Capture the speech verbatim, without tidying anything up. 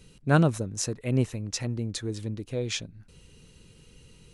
None of them said anything tending to his vindication.